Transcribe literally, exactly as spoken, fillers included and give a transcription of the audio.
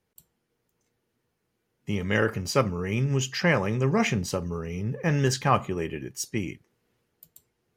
The American submarine was trailing the Russian submarine and miscalculated its speed.